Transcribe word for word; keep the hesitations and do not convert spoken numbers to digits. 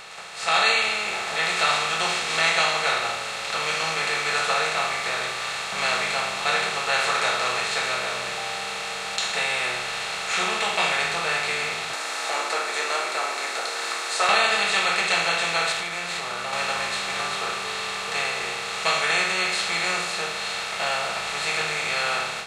ਸਾਰੇ ਜਿਹੜੇ ਕੰਮ ਜਦੋਂ ਮੈਂ ਕੰਮ ਕਰਦਾ ਤਾਂ ਮੈਨੂੰ ਮੇਰੇ ਮੇਰਾ ਸਾਰੇ ਕੰਮ ਹੀ ਪਿਆਰੇ, ਮੈਂ ਵੀ ਕੰਮ ਹਰ ਇੱਕ ਬੰਦਾ ਐਫਰਟ ਕਰਦਾ ਉਹਦੇ ਚੰਗਾ ਕਰਨ ਲਈ। ਅਤੇ ਸ਼ੁਰੂ ਤੋਂ ਭੰਗੜੇ ਤੋਂ ਲੈ ਕੇ ਹੁਣ ਤੱਕ ਜਿੰਨਾ ਵੀ ਕੰਮ ਕੀਤਾ ਸਾਰਿਆਂ ਦੇ ਵਿੱਚ ਮੈਂ ਕਿ ਚੰਗਾ ਚੰਗਾ ਐਕਸਪੀਰੀਅੰਸ ਹੋਇਆ, ਨਵੇਂ ਨਵੇਂ ਐਕਸਪੀਰੀਅੰਸ ਹੋਏ। ਅਤੇ ਭੰਗੜੇ ਦੇ ਐਕਸਪੀਰੀਅੰਸ ਫਿਜ਼ੀਕਲੀ